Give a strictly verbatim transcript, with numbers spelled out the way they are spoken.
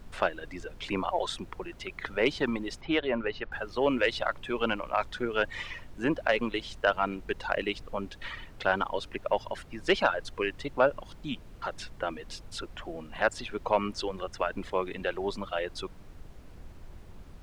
Pfeiler dieser Klimaaußenpolitik. Welche Ministerien, welche Personen, welche Akteurinnen und Akteure sind eigentlich daran beteiligt? Und kleiner Ausblick auch auf die Sicherheitspolitik, weil auch die hat damit zu tun. Herzlich willkommen zu unserer zweiten Folge in der losen Reihe zur